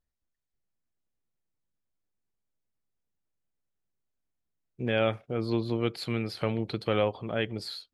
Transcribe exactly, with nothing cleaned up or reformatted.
Ja, also so wird zumindest vermutet, weil er auch ein eigenes